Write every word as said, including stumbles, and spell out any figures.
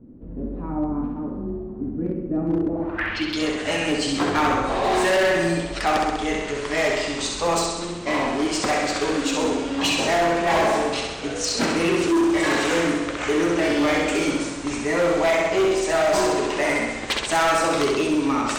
the powerhouse. It breaks down the wall to get energy out. Thirdly, come get the vacuum, stores food and waste like storage hole. Aeroplasm, it's beautiful and dirty. They look like white eggs. These little white eggs cells of the plant, cells of the animals.